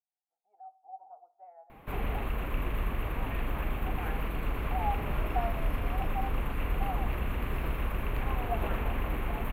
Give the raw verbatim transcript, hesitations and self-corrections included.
you know, told them what was there. And